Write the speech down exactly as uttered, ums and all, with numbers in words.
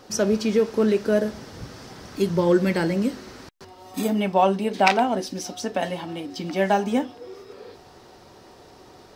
सभी चीज़ों को लेकर एक बाउल में डालेंगे। ये हमने बाउल दिया डाला और इसमें सबसे पहले हमने जिंजर डाल दिया,